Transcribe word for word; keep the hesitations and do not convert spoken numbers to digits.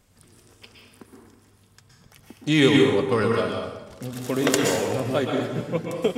いいよ、これ。これ以上はやばい。